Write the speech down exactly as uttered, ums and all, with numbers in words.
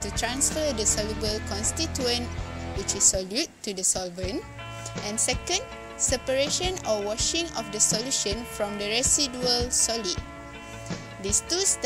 To transfer the soluble constituent, which is solute, to the solvent. And second, separation or washing of the solution from the residual solid. These two steps